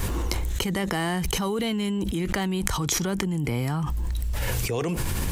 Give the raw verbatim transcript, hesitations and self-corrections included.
게다가 겨울에는 일감이 더 줄어드는데요. 여름